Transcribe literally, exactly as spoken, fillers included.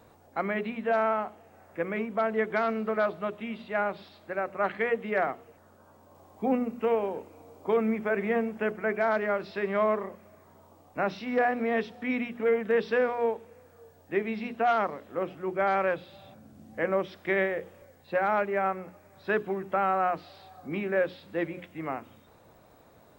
A medida que me iban llegando las noticias de la tragedia, junto con mi ferviente plegaria al Señor, nacía en mi espíritu el deseo de visitar los lugares en los que se hallan sepultadas miles de víctimas.